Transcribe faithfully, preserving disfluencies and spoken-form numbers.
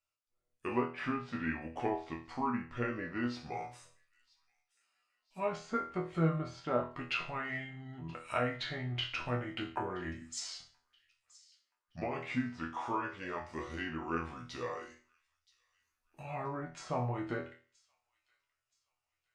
Electricity will cost a pretty penny this month. I set the thermostat between eighteen to twenty degrees. My kids are cranking up the heater every day. I read somewhere that